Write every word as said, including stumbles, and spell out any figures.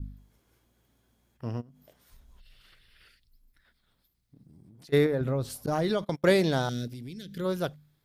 Ujú. Sí, el Ross. Ahí lo compré en la Divina, creo es la